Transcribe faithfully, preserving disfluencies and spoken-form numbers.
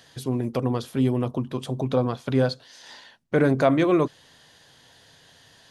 es un entorno más frío, una cultu- son culturas más frías, pero en cambio con lo